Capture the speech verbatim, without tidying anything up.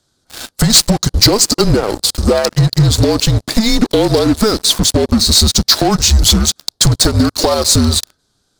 Facebook just announced that it is launching paid online events for small businesses to charge users to attend their classes,